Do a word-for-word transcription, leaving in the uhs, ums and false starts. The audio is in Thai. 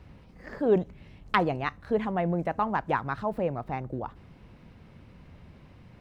คืออ่ะอย่างเงี้ยคือทำไมมึงจะต้องแบบอยากมาเข้าเฟรมกับแฟนกูอะ